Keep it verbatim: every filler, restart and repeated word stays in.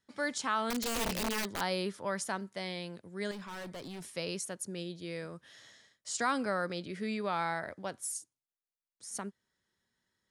super challenging in your life or something really hard that you faced that's made you stronger or made you who you are? What's something